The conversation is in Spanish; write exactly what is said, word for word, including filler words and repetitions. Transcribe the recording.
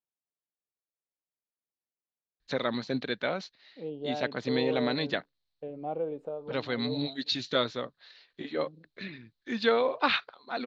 Cerramos entre todos Y y ya, y sacó así medio tú, la mano y el, ya. el más realizado, Pero bueno, fue muy hubo. chistoso. Y yo, y yo, ah,